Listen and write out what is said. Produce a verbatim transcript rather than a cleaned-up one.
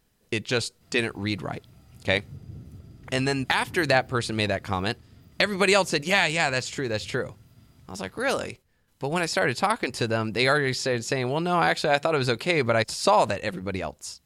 it just didn't read right, okay? And then after that person made that comment, everybody else said, yeah, yeah, that's true, that's true. I was like, really? But when I started talking to them, they already started saying, well, no, actually, I thought it was okay, but I saw that everybody else